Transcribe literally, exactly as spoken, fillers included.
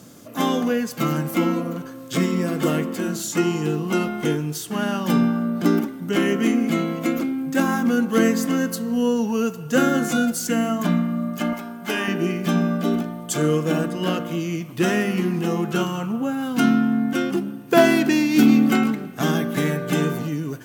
Always pine for, gee, I'd like to see you looking swell, baby. Diamond bracelets Woolworth doesn't sell, baby. Till that lucky day you know darn well.